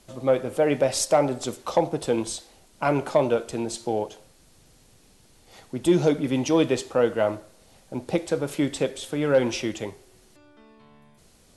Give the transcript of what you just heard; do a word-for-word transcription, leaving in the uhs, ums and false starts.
to promote the very best standards of competence and conduct in the sport. We do hope you've enjoyed this programme and picked up a few tips for your own shooting.